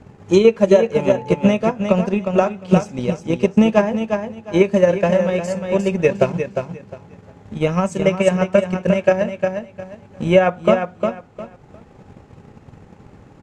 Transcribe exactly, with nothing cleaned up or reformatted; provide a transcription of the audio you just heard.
एक हजार M L कितने का कंक्रीट ब्लॉक खींच लिया। ये कितने का है, एक हजार का है। मैं इसको लिख देता हूँ, यहाँ से लेके यहाँ तक कितने का है, ये आपका आपका